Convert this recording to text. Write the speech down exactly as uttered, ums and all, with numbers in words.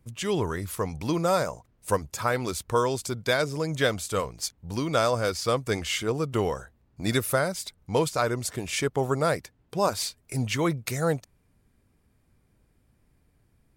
Jewelry from Blue Nile. From timeless pearls to dazzling gemstones, Blue Nile has something she'll adore. Need it fast? Most items can ship overnight. Plus, enjoy guaranteed